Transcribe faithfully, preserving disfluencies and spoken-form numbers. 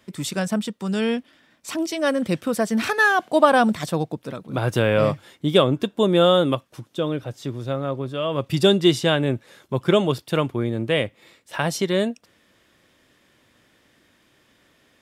두 시간 삼십 분을 상징하는 대표 사진 하나 꼽아라 하면 다 저거 꼽더라고요. 맞아요. 네. 이게 언뜻 보면 막 국정을 같이 구상하고 저 막 비전 제시하는 뭐 그런 모습처럼 보이는데 사실은